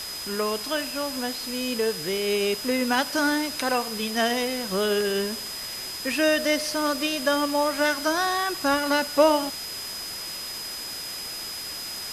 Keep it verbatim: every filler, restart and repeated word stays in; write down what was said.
L'autre jour, je me suis levé plus matin qu'à l'ordinaire. Je descendis dans mon jardin par la porte